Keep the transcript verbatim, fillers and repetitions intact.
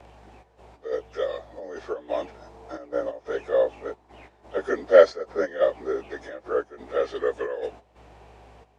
but uh, only for a month, and then I'll take off. But I couldn't pass that thing up, the, the camper, I couldn't pass it up at all.